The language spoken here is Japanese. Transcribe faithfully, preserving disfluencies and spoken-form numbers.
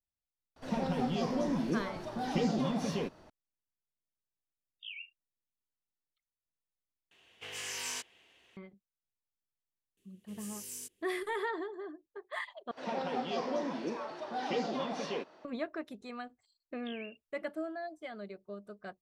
看看一夜光明，天地一次性。本当だ。看看一夜光明，天地一次性。よく聞きます。うん。だから東南アジアの旅行とかっ